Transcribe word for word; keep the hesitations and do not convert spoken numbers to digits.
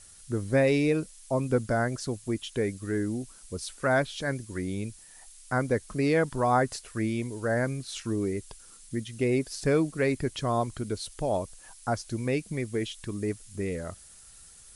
The vale on the banks of which they grew was fresh and green, and a clear bright stream ran through it, which gave so great a charm to the spot as to make me wish to live there.